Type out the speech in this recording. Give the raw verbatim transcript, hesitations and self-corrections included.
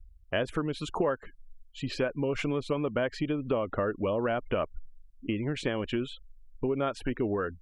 As for Missus Quark, she sat motionless on the back seat of the dog cart, well wrapped up, eating her sandwiches, but would not speak a word.